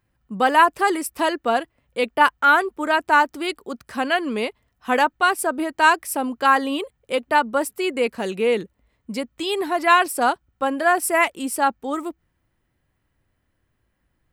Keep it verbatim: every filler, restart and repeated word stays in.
बलाथल स्थल पर एकटा आन पुरातात्विक उत्खननमे हड़प्पा सभ्यताक समकालीन एकटा बस्ती देखल गेल, जे तीन हजार सँ पन्द्रह सए ईसा पूर्व।